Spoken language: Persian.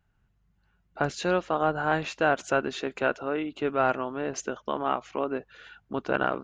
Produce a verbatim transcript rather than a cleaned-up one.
پس چرا فقط هشت درصد شرکت هایی که برنامه استخدام افراد متنوع